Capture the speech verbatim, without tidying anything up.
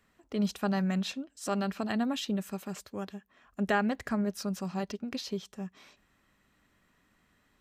die nicht von einem Menschen, sondern von einer Maschine verfasst wurde. Und damit kommen wir zu unserer heutigen Geschichte.